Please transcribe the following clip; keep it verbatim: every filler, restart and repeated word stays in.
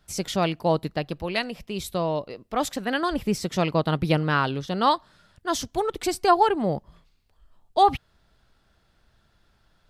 τη σεξουαλικότητα και πολύ ανοιχτοί στο. Πρόσεξε, δεν εννοώ ανοιχτοί στη σεξουαλικότητα να πηγαίνουν με άλλους. Εννοώ να σου πούνε ότι ξέρεις τι, αγόρι μου. Όποιο.